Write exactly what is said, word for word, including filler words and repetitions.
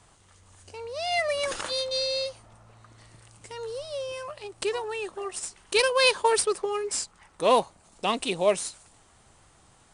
Come here, little piggy. Come here and get away, horse. Get away, horse with horns. Go, donkey horse.